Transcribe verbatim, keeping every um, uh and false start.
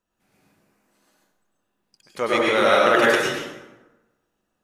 Tu avevi quella, quella